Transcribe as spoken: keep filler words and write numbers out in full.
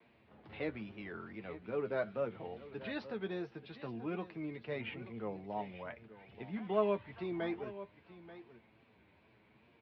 heavy here, you know, go to that bug hole. The gist of it is that just a little communication can go a long way. If you blow up your teammate with